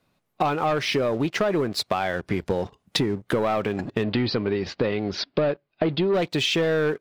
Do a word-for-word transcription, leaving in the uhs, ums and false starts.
on our show, we try to inspire people to go out and, and do some of these things, but I do like to share